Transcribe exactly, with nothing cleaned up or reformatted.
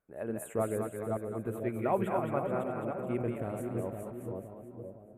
Allen struggles. Und deswegen glaube ich auch mal dran, gehen wir da auf.